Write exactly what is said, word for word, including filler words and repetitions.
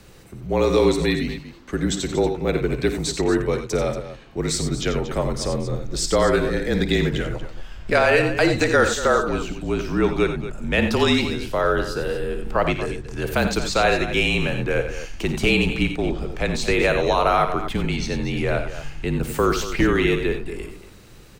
One of those maybe produced a goal, might have been a different story, but uh, what are some of the general comments on the, the start and, and the game in general? Yeah, I didn't, I didn't think our start was, was real good mentally as far as uh, probably the, the defensive side of the game and uh, containing people. Penn State had a lot of opportunities in the uh, in the first period.